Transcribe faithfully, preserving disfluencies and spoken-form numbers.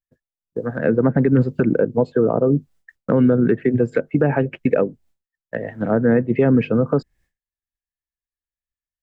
زي ما احنا زي ما احنا جبنا صوت المصري والعربي، احنا قلنا الفيل الازرق، في بقى حاجات كتير قوي. يعني احنا لو قعدنا نعد فيها مش هنخلص.